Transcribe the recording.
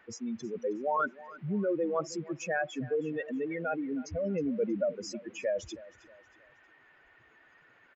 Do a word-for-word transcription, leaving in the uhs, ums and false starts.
listening to what they want. You know they want secret chats, you're building it, and then you're not even telling anybody about the secret chats.